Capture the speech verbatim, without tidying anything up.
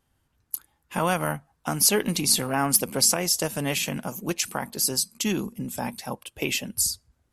However, uncertainty surrounds the precise definition of which practices do in fact help patients.